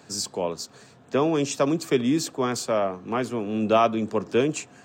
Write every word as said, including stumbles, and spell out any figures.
escolas. Então, a gente está muito feliz com essa, mais um dado importante,